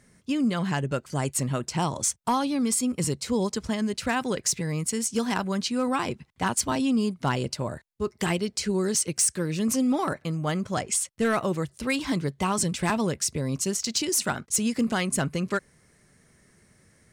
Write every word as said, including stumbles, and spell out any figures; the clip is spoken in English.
You know how to book flights and hotels. All you're missing is a tool to plan the travel experiences you'll have once you arrive. That's why you need Viator. Book guided tours, excursions, and more in one place. There are over three hundred thousand travel experiences to choose from, so you can find something for